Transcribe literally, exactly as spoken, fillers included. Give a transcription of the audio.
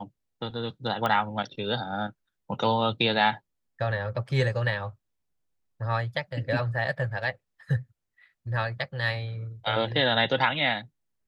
tôi, tôi, tôi lại qua nào ngoài trừ hả một câu kia ra. Câu nào câu kia là câu nào? Thôi chắc là kiểu ông sai ít hơn thật ấy. Thôi chắc nay Ờ, tôi thế là này tôi thắng nha.